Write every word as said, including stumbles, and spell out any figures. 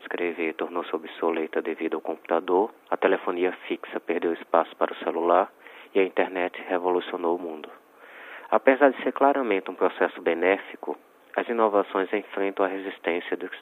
escrever tornou-se obsoleta devido ao computador, a telefonia fixa perdeu espaço para o celular e a internet revolucionou o mundo. Apesar de ser claramente um processo benéfico, as inovações enfrentam a resistência dos